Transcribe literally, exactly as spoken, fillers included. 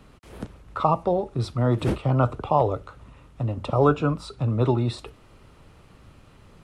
Koppel is married to Kenneth Pollack, an intelligence and Middle East